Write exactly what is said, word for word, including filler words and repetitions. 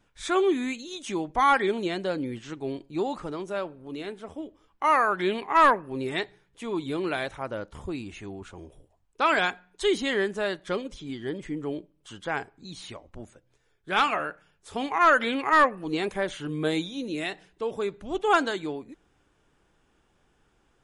生于一九八零年的女职工，有可能在五年之后，二零二五年就迎来她的退休生活。当然，这些人在整体人群中只占一小部分。然而，从二零二五年开始，每一年都会不断的有